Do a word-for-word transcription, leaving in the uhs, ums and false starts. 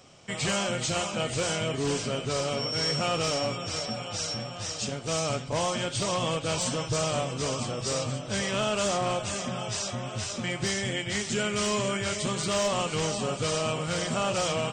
که چند دفعه روز دم ای حرم، چقدر پای تو دست و پهلو زدم ای حرم، میبینی جلوی تو زانو زدم ای حرم.